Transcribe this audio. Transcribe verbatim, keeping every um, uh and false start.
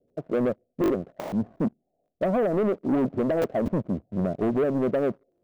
他喜欢的那种传系。然后后来那个我以前当过传系主席嘛，我觉得那个当过